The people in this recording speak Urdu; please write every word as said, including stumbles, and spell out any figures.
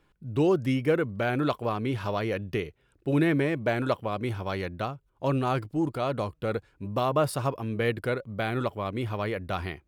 دو دیگر بین الاقوامی ہوائی اڈے پونے میں بین الاقوامی ہوائی اڈا اور ناگپور کا ڈاکٹر بابا صاحب امبیڈکر بین الاقوامی ہوائی اڈا ہیں۔